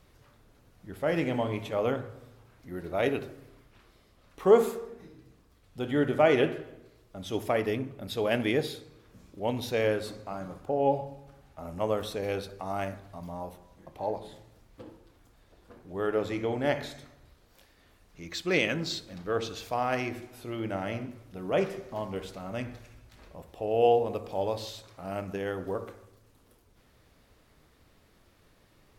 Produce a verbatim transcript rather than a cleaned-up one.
You're fighting among each other. You're divided. Proof that you're divided, and so fighting, and so envious. One says, I'm of Paul, and another says, I am of Apollos. Where does he go next? He explains in verses five through nine the right understanding of Paul and Apollos and their work.